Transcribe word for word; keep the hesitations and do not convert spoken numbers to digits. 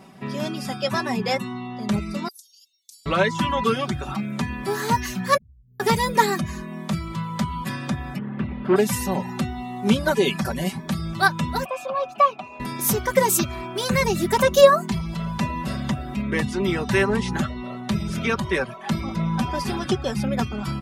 急に叫ばないでって夏も来週の土曜日か。うわ、は上がるんだ。これさ、みんなで行かね。わ、私も行きたい。せっかくだし、みんなで浴衣着よう。別に予定ないしな。付き合ってやる。私も塾休みだから。